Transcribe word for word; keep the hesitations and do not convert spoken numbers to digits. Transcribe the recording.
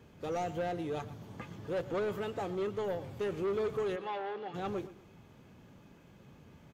de la realidad. Después de enfrentamientos terribles y con el